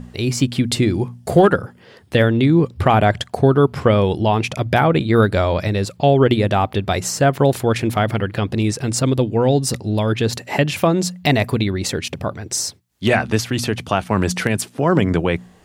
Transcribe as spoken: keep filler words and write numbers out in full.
A C Q two, Quarter. Their new product, Quarter Pro, launched about a year ago and is already adopted by several Fortune five hundred companies and some of the world's largest hedge funds and equity research departments. Yeah, this research platform is transforming the way